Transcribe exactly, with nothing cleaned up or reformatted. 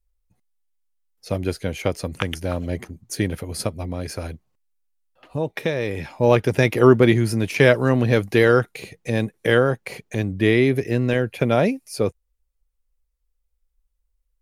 So I'm just going to shut some things down, making seeing if it was something on my side. Okay. I'd like to thank everybody who's in the chat room. We have Derek and Eric and Dave in there tonight. So